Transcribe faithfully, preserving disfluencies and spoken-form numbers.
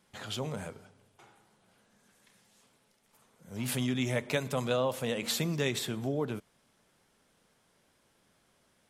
gezongen hebben. Wie van jullie herkent dan wel van ja, ik zing deze woorden